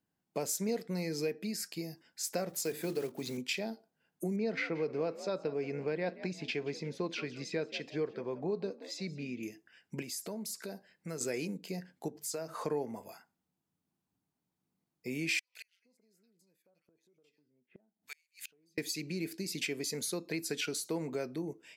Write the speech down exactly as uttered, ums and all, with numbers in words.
Посмертные записки старца Федора Кузьмича, умершего двадцатого января тысяча восемьсот шестьдесят четвёртого года в Сибири, близ Томска, на заимке купца Хромова. Еще появившийся в Сибири в тысяча восемьсот тридцать шестом году